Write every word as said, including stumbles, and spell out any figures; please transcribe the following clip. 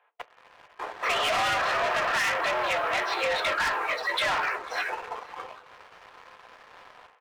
Units used to confuse the Germans.